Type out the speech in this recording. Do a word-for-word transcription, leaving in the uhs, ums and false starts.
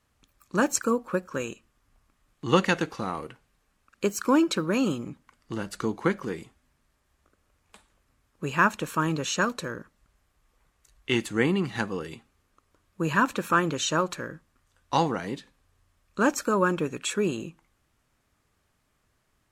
Let's go quickly. Look at the cloud. It's going to rain. Let's go quickly. We have to find a shelter. It's raining heavily. We have to find a shelter. All right. Let's go under the tree.